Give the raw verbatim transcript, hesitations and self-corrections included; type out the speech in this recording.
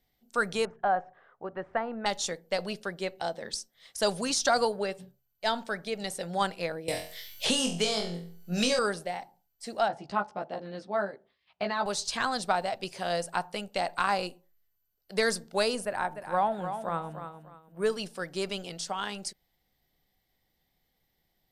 forgives us with the same metric that we forgive others. So if we struggle with unforgiveness in one area, he then mirrors that to us. He talks about that in his word. And I was challenged by that because I think that I, there's ways that I've grown, I've grown from, from really forgiving and trying to